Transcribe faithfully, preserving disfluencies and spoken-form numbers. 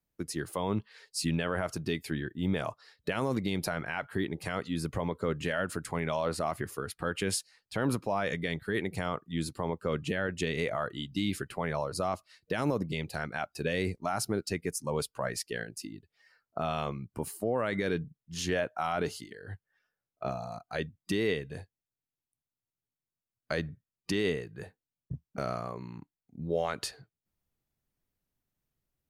to your phone, so you never have to dig through your email. Download the Game Time app, create an account, use the promo code Jared for twenty dollars off your first purchase. Terms apply. Again, create an account, use the promo code Jared, J A R E D, for twenty dollars off. Download the Game Time app today. Last minute tickets, lowest price guaranteed. Um, before I get a jet out of here, uh, I did, I did um, want